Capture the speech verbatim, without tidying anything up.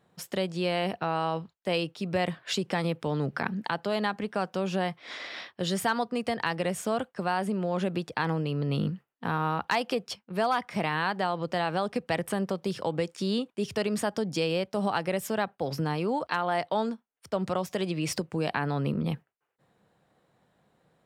prostredie tej kyberšikane ponúka. A to je napríklad to, že, že samotný ten agresor kvázi môže byť anonymný. Uh, aj keď veľakrát, alebo teda veľké percento tých obetí, tých, ktorým sa to deje, toho agresora poznajú, ale on v tom prostredí vystupuje anonymne.